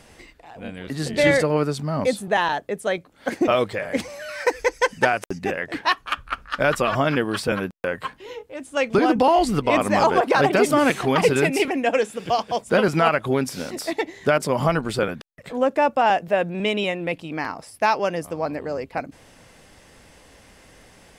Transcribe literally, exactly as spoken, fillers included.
And then there's it just juiced all over this mouse. It's that. It's like okay, that's a dick. That's a hundred percent a dick. It's like look one, at the balls at the bottom the, of it. Oh my God, like, that's not a coincidence. I didn't even notice the balls. That is not a coincidence. That's a hundred percent a dick. Look up uh, the Minnie and Mickey Mouse. That one is the one that really kind of.